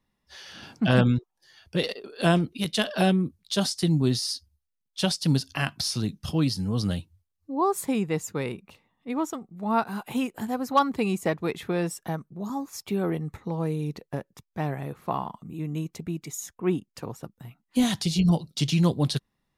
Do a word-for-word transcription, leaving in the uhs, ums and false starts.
Okay. Um, but um, yeah, Ju- um, Justin was Justin was absolute poison, wasn't he? Was he this week? He wasn't. He there was one thing he said, which was, um, "Whilst you're employed at Barrow Farm, you need to be discreet," or something. Yeah. Did you not? Did you not want to